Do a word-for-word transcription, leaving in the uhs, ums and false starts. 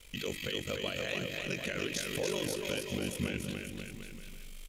Of paper by hand, the carriage follows that movement.